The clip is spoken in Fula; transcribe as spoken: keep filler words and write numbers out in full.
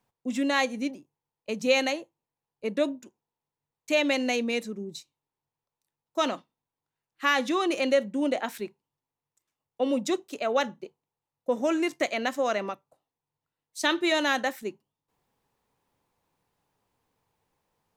ujunaji ɗiɗi e jeenayi e dogdu temen nayi meturuji. Kono ha joni e nder dunde Afrique omo jokki e wadde ko hollirta e nafoore makko. Championnat d'Afrique